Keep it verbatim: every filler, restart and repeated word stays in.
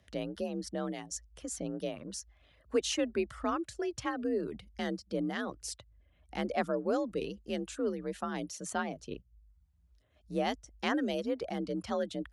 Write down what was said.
games known as kissing games, which should be promptly tabooed and denounced, and ever will be in truly refined society. Yet, animated and intelligent